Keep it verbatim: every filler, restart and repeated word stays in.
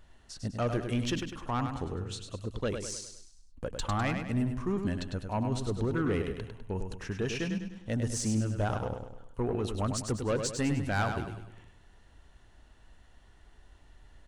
and other ancient chroniclers of the place. But time and improvement have almost obliterated both the tradition and the scene of battle for what was once the blood-stained valley